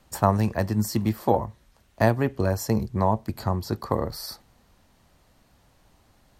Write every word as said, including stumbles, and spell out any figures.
Something I didn't see before. Every blessing ignored becomes a curse.